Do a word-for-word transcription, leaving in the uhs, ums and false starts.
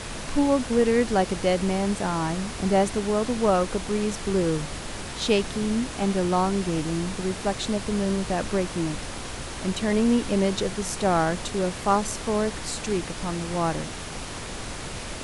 Pool glittered like a dead man's eye, and as the world awoke, a breeze blew, shaking and elongating the reflection of the moon without breaking it, and turning the image of the star to a phosphoric streak upon the water.